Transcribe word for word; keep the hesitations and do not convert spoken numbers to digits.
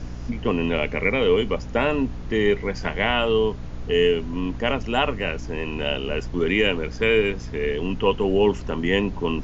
y con la carrera de hoy bastante rezagado, eh, caras largas en la, la escudería de Mercedes, eh, un Toto Wolff también con